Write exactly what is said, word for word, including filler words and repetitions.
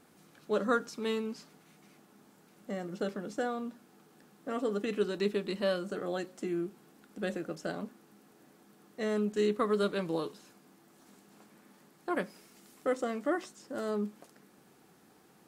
what hertz means, and the reception of sound, and also the features that D fifty has that relate to the basics of sound, and the purpose of envelopes. Okay, first thing first, um,